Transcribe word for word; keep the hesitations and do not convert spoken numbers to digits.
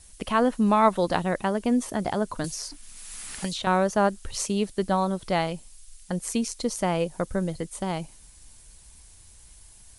The Caliph marvelled at her elegance and eloquence, and Shahrazad perceived the dawn of day, and ceased to say her permitted say.